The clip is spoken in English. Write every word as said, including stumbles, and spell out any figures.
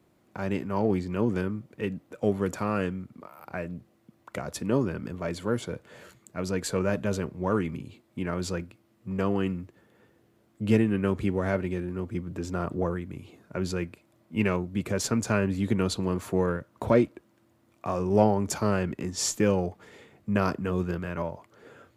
I didn't always know them. It over time, I got to know them and vice versa. I was like, so that doesn't worry me. You know, I was like, knowing, getting to know people or having to get to know people does not worry me. I was like, you know, because sometimes you can know someone for quite a long time and still not know them at all.